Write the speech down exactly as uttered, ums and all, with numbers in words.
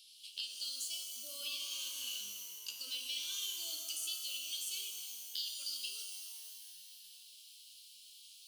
Entonces voy a, a comerme algo, un quesito, alguna cena, y por lo mismo...